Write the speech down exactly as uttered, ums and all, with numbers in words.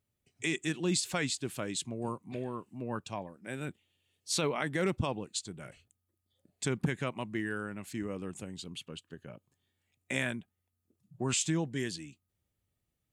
it, at least face to face, more more more tolerant. And it, so I go to Publix today to pick up my beer and a few other things I'm supposed to pick up, and we're still busy.